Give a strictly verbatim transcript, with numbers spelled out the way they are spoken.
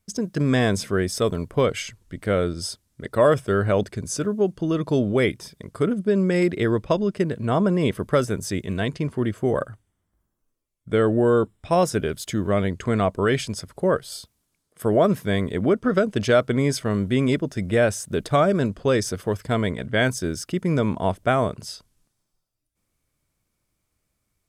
consistent demands for a Southern push because MacArthur held considerable political weight and could have been made a Republican nominee for presidency in nineteen forty-four. There were positives to running twin operations, of course. For one thing, it would prevent the Japanese from being able to guess the time and place of forthcoming advances, keeping them off balance.